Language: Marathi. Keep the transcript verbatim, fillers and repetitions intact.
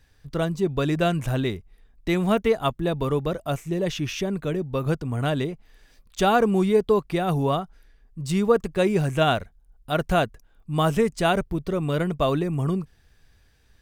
पुत्रांचे बलिदान झाले, तेव्हा ते आपल्या बरोबर असलेल्या शिष्यांकडे बघत म्हणाले, चार मुये तो क्या हुआ, जीवत कई हजार अर्थात माझे चार पुत्र मरण पावले म्हणून